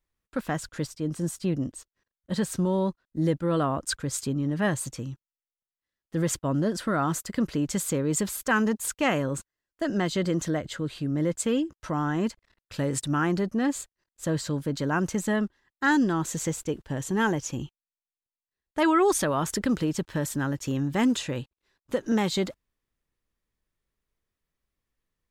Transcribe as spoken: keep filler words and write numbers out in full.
profess Christians and students at a small liberal arts Christian university. The respondents were asked to complete a series of standard scales that measured intellectual humility, pride, closed-mindedness, social vigilantism, and narcissistic personality. They were also asked to complete a personality inventory that measured